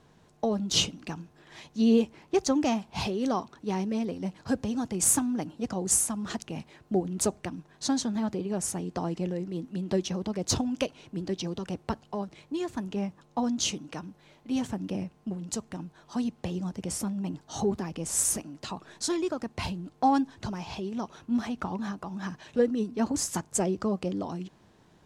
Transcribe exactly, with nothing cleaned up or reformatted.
安全感，而一種嘅喜樂又係咩嚟呢？去俾我哋心靈一個好深刻嘅滿足感。相信喺我哋呢個世代嘅裏面，面對住好多嘅衝擊，面對住好多嘅不安，呢一份嘅安全感，呢一份嘅滿足感，可以俾我哋嘅生命好大嘅承托。所以呢個嘅平安同埋喜樂，唔係講下講下，裏面有好實際嗰個嘅內容。